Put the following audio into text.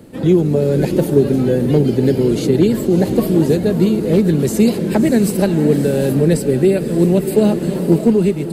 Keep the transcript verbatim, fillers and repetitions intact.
اليوم نحتفلوا بالمولد النبوي الشريف ونحتفلوا زاده بعيد المسيح. حبينا نستغلوا المناسبه هذه ونوظفوها ونقولوا هذه